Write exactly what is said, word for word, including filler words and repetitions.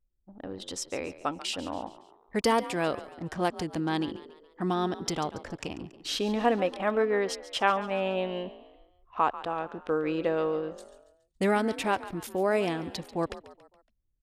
It was just very functional. Her dad drove and collected the money. Her mom did all the cooking. She knew how to make hamburgers, chow mein, hot dogs, burritos. They were on the truck from four a.m. to four p.m.